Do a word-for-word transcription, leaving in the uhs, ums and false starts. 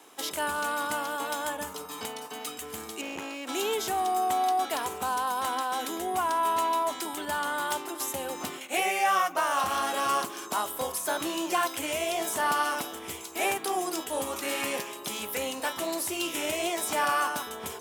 cara e me joga para o alto, lá pro céu. E agora a força, minha crença, é todo o poder que vem da consciência.